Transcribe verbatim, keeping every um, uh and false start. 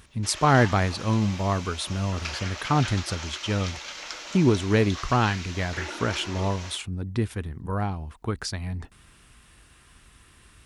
Inspired by his own barbarous melodies and the contents of his jug, he was ready primed to gather fresh laurels from the diffident brow of Quicksand.